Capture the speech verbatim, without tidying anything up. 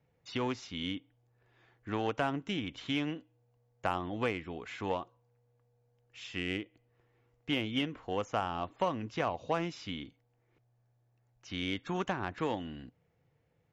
休息，汝当谛听，当为汝说。十，便因菩萨奉教欢喜，及诸大众